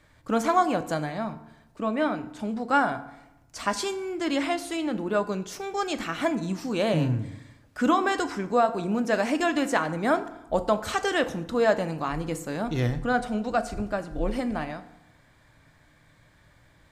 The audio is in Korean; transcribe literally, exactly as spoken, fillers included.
그런 상황이었잖아요. 그러면 정부가 자신들이 할 수 있는 노력은 충분히 다 한 이후에 음. 그럼에도 불구하고 이 문제가 해결되지 않으면 어떤 카드를 검토해야 되는 거 아니겠어요? 예. 그러나 정부가 지금까지 뭘 했나요?